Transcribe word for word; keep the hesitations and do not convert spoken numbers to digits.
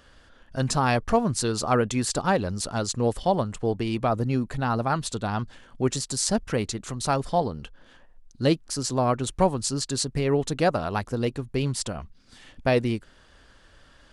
Entire provinces are reduced to islands, as North Holland will be by the new Canal of Amsterdam, which is to separate it from South Holland. Lakes as large as provinces disappear altogether, like the Lake of Beemster. By the